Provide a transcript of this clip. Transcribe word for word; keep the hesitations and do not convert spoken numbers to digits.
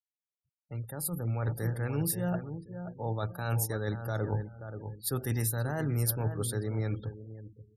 En caso de muerte, renuncia o vacancia del cargo, se utilizará el mismo procedimiento.